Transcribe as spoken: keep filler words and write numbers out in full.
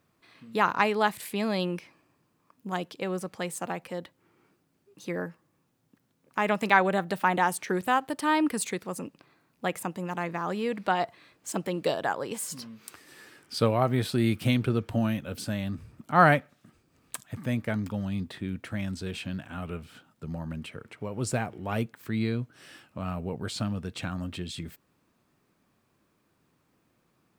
yeah, I left feeling like it was a place that I could hear. I don't think I would have defined as truth at the time, because truth wasn't like something that I valued, but something good at least. So obviously you came to the point of saying, all right, I think I'm going to transition out of the Mormon church. What was that like for you? Uh, what were some of the challenges you